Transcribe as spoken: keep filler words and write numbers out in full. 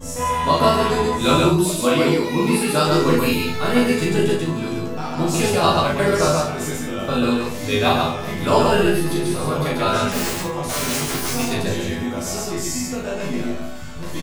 లఘుస్ మరియు ముగిసి జాతుల వంటి అనేక చిన్న జంతువులు ముఖ్యంగా కట్టడలో లేదా లోపల నివసించే సమాచారాన్ని